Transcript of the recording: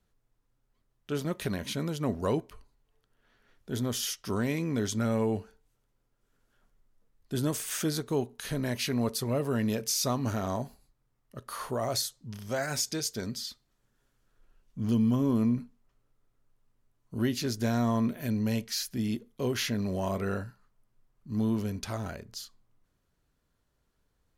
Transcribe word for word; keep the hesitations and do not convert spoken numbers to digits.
There's no connection. There's no rope. There's no string. There's no, there's no physical connection whatsoever. And yet somehow, across vast distance, the moon reaches down and makes the ocean water move in tides.